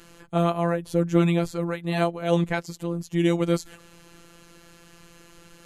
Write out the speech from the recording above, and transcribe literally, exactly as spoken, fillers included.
Uh, all right, so joining us uh, right now, Ellen Katz is still in studio with us.